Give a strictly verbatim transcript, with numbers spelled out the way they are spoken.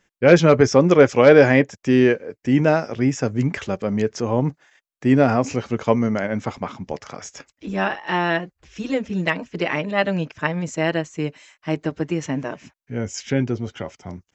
Ja, ist mir eine besondere Freude, heute die Dina Rieser-Winkler bei mir zu haben. Dina, herzlich willkommen im Einfach machen Podcast. Ja, äh, vielen, vielen Dank für die Einladung. Ich freue mich sehr, dass ich heute da bei dir sein darf. Ja, es ist schön, dass wir es geschafft haben.